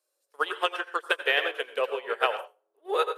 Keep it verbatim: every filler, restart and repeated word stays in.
three hundred percent damage and double your health. What?